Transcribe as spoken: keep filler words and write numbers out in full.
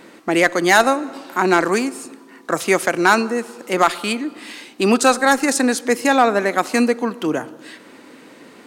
María Coñado, Ana Ruiz, Rocío Fernández, Eva Gil y muchas gracias en especial a la Delegación de Cultura,